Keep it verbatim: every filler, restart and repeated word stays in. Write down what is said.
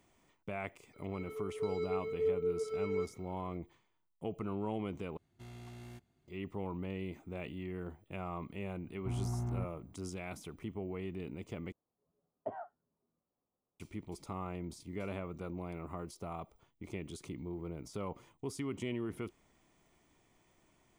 Back when it first rolled out, they had this endless long open enrollment that April or May that year, um, and it was just a disaster. People waited, and they kept making people's times. You got to have a deadline on hard stop. You can't just keep moving it. So we'll see what January fifth